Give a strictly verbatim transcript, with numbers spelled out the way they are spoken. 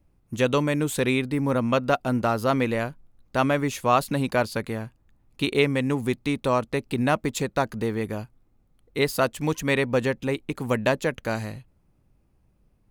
ਜਦੋਂ ਮੈਨੂੰ ਸਰੀਰ ਦੀ ਮੁਰੰਮਤ ਦਾ ਅੰਦਾਜ਼ਾ ਮਿਲਿਆ ਤਾਂ ਮੈਂ ਵਿਸ਼ਵਾਸ ਨਹੀਂ ਕਰ ਸਕਿਆ ਕਿ ਇਹ ਮੈਨੂੰ ਵਿੱਤੀ ਤੌਰ 'ਤੇ ਕਿੰਨਾ ਪਿੱਛੇ ਧੱਕ ਦੇਵੇਗਾ। ਇਹ ਸੱਚਮੁੱਚ ਮੇਰੇ ਬਜਟ ਲਈ ਇੱਕ ਵੱਡਾ ਝਟਕਾ ਹੈ।